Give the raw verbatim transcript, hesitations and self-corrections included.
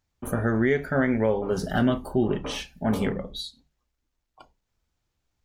for her recurring role as Emma Coolidge on Heroes.